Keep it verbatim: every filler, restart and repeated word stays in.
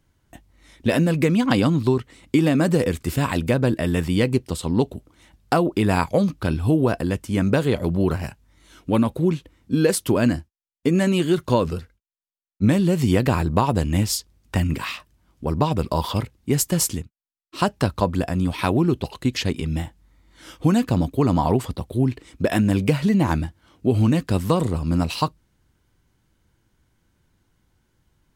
لأن الجميع ينظر إلى مدى ارتفاع الجبل الذي يجب تسلقه أو إلى عمق الهوة التي ينبغي عبورها، ونقول: لست أنا، إنني غير قادر. ما الذي يجعل بعض الناس تنجح والبعض الآخر يستسلم حتى قبل أن يحاولوا تحقيق شيء ما؟ هناك مقولة معروفة تقول بأن الجهل نعمة، وهناك ذرة من الحق